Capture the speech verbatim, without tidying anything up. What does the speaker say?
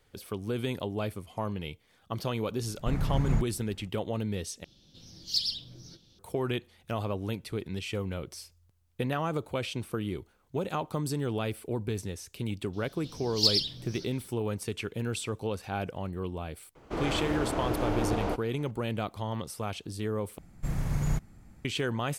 is for living a life of harmony. I'm telling you what, this is uncommon wisdom that you don't want to miss. Record it, and I'll have a link to it in the show notes. And now I have a question for you. What outcomes in your life or business can you directly correlate to the influence that your inner circle has had on your life? Please share your response by visiting creating a brand dot com slash zero. Please share my